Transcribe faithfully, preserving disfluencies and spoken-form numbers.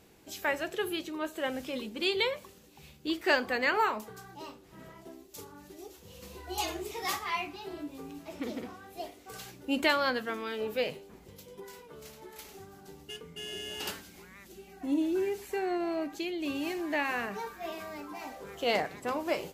A gente faz outro vídeo mostrando que ele brilha e canta, né, Lau? É. E a música da Barbie ainda, né? Então anda pra mãe ver. Isso, que linda! Quero, então vem.